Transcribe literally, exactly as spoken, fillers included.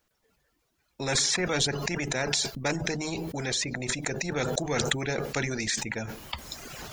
Les seves activitats van tenir una significativa cobertura periodística.